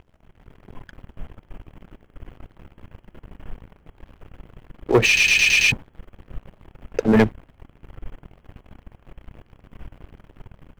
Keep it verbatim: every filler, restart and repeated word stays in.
وش تمام.